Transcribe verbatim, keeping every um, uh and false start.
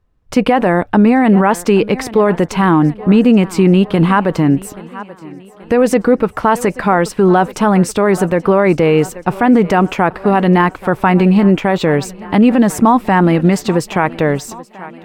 Together, Amir and Rusty explored the town, meeting its unique inhabitants. There was a group of classic cars who loved telling stories of their glory days, a friendly dump truck who had a knack for finding hidden treasures, and even a small family of mischievous tractors.